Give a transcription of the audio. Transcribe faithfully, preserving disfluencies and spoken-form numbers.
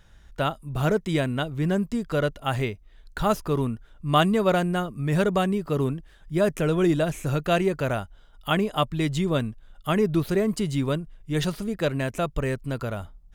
ता भारतीयांना विनंती करत आहे, खासकरून मान्यवरांना मेहरबानी करून या चळवळीला सहकार्य करा आणि आपले जीवन आणि दुसऱ्यांचे जीवन यशस्वी करण्याचा प्रयत्न करा.